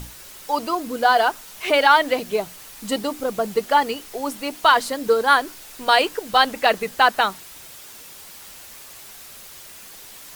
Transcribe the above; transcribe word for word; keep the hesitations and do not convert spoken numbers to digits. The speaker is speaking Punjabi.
ਉਦੋਂ ਬੁਲਾਰਾ ਹੈਰਾਨ ਰਹਿ ਗਿਆ ਜਦੋਂ ਪ੍ਰਬੰਧਕਾਂ ਨੇ ਉਸ ਦੇ ਭਾਸ਼ਣ ਦੌਰਾਨ ਮਾਈਕ ਬੰਦ ਕਰ ਦਿੱਤਾ ਤਾਂ।